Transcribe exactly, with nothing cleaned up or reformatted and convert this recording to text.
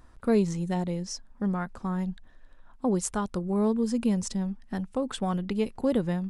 "Crazy, that is," remarked Klein. "Always thought the world was against him, and folks wanted to get quit of him.